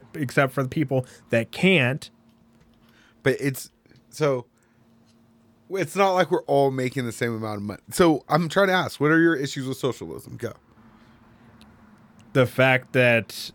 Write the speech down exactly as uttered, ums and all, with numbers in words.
except for the people that can't. But it's so it's not like we're all making the same amount of money. So I'm trying to ask, what are your issues with socialism? Go. The fact that